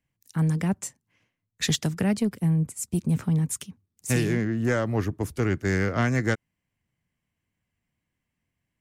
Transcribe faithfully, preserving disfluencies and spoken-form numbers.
Anna Gat, Krzysztof Gradziuk and Zbigniew Chojnacki. Я можу повторити. Аня Гат.